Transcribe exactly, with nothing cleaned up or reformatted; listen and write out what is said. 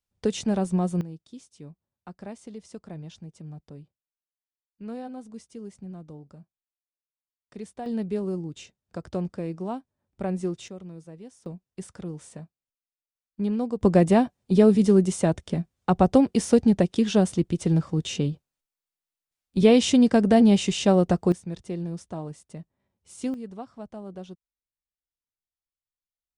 точно размазанные кистью, окрасили все кромешной темнотой. Но и она сгустилась ненадолго. Кристально-белый луч, как тонкая игла, пронзил черную завесу и скрылся. Немного погодя, я увидела десятки, а потом и сотни таких же ослепительных лучей. Я еще никогда не ощущала такой смертельной усталости. Сил едва хватало даже